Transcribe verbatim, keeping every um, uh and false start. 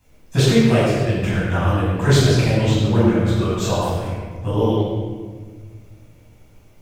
The streetlights had been turned on, and Christmas candles in the windows glowed softly. The little